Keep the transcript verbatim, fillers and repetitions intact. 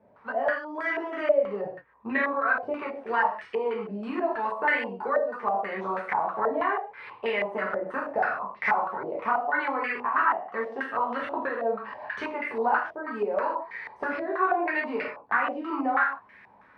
limited number of tickets left in beautiful, sunny, gorgeous Los Angeles, California, and San Francisco, California. California, where you at? There's just a little bit of tickets left for you. So here's what I'm going to do. I do not